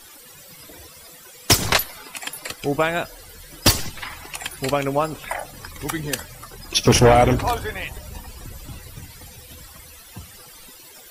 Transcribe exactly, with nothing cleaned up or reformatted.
Wall banger. Wall banged him once. Moving here. Just push wide him. Closing in.